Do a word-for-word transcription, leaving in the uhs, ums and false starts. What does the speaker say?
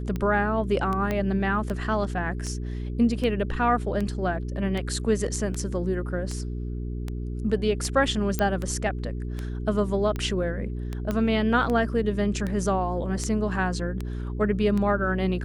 The brow, the eye, and the mouth of Halifax indicated a powerful intellect and an exquisite sense of the ludicrous. But the expression was that of a skeptic, of a voluptuary, of a man not likely to venture his all on a single hazard, or to be a martyr in any